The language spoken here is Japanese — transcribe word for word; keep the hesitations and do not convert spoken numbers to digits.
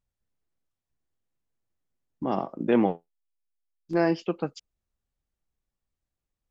まあ、でも、しない人たち